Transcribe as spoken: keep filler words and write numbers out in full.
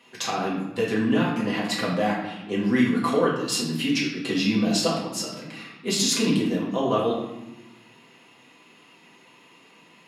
time that they're not going to have to come back and re-record this in the future because you messed up on something. It's just going to give them a level